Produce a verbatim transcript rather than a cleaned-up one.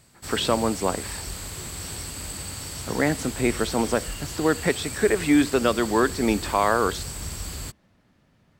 for someone's life. A ransom paid for someone's life. That's the word pitch. They could have used another word to mean tar or